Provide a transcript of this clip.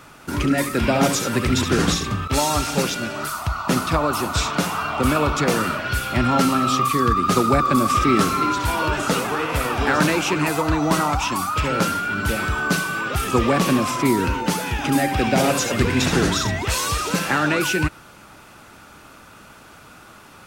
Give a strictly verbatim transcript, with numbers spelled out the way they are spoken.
Connect the dots of the conspiracy. Law enforcement, intelligence, the military, and Homeland Security, the weapon of fear. Our nation has only one option, terror and death. The weapon of fear. Connect the dots of the conspiracy. Our nation